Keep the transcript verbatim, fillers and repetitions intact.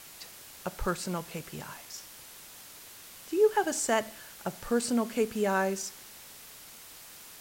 of personal K P Is. Do you have a set of personal K P Is?